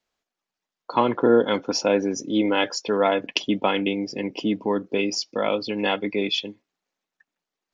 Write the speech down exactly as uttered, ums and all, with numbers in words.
Konqueror emphasizes Emacs-derived key bindings and keyboard-based browser navigation.